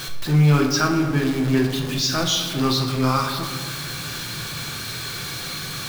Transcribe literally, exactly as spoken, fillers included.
Tymi ojcami byli wielki pisarz, filozof Joachim